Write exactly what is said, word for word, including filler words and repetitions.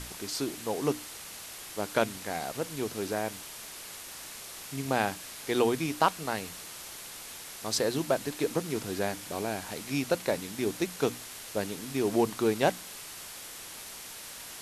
một cái sự nỗ lực và cần cả rất nhiều thời gian. Nhưng mà cái lối đi tắt này nó sẽ giúp bạn tiết kiệm rất nhiều thời gian. Đó là hãy ghi tất cả những điều tích cực và những điều buồn cười nhất